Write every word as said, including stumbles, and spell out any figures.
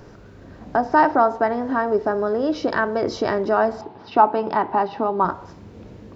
Aside from spending time with family she admits she enjoys shopping at petrol marts